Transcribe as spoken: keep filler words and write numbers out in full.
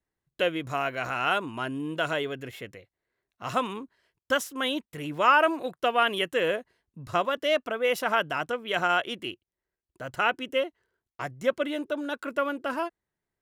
वित्तविभागः मन्दः इव दृश्यते। अहं तस्मै त्रिवारम् उक्तवान् यत् भवते प्रवेशः दातव्यः इति, तथापि ते अद्यपर्यन्तं न कृतवन्तः।